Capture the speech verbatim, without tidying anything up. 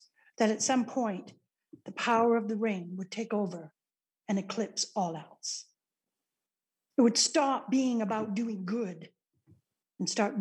that at some point, the power of the ring would take over and eclipse all else. It would stop being about doing good and start